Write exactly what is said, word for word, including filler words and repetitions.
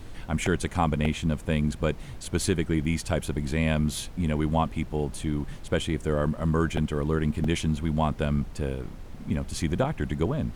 I'm sure it's a combination of things, but specifically these types of exams, you know, we want people to, especially if there are emergent or alerting conditions, we want them to, you know, to see the doctor, to go in.